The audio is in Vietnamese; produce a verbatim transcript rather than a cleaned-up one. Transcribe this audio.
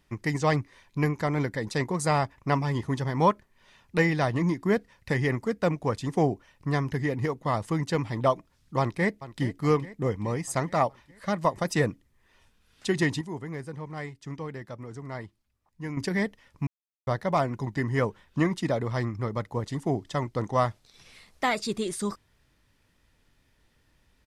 kinh doanh, nâng cao năng lực cạnh tranh quốc gia năm hai nghìn không trăm hai mươi mốt. Đây là những nghị quyết thể hiện quyết tâm của Chính phủ nhằm thực hiện hiệu quả phương châm hành động, đoàn kết, kỷ cương, đổi mới, sáng tạo, khát vọng phát triển. Chương trình Chính phủ với người dân hôm nay chúng tôi đề cập nội dung này. Nhưng trước hết, và các bạn cùng tìm hiểu những chỉ đạo điều hành nổi bật của Chính phủ trong tuần qua. Tại chỉ thị số